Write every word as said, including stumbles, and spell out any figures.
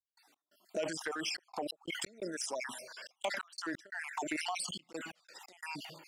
That is very short for what we do in this life. We have to return, and we housekeep it, and